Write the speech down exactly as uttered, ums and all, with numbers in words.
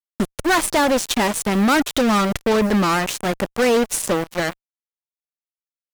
thrust out his chest and marched along toward the marsh like a brave soldier.